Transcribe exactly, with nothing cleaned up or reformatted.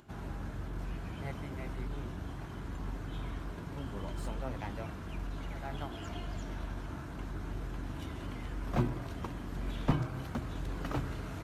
nghe tin nghe tin không của bọn sống ra để đánh cho đánh cho